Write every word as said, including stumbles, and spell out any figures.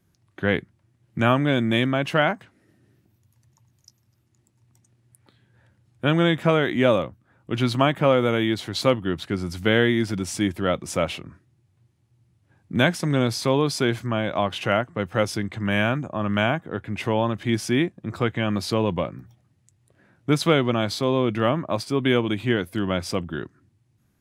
Great. Now I'm going to name my track. And I'm going to color it yellow, which is my color that I use for subgroups because it's very easy to see throughout the session. Next, I'm going to solo save my aux track by pressing Command on a Mac or Control on a P C and clicking on the solo button. This way, when I solo a drum, I'll still be able to hear it through my subgroup.